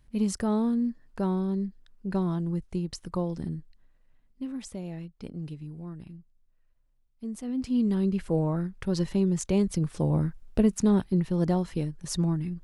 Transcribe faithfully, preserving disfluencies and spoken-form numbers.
It is gone, gone, gone with Thebes the Golden. Never say I didn't give you warning. In seventeen ninety-four, 'twas a famous dancing floor, but it's not in Philadelphia this morning.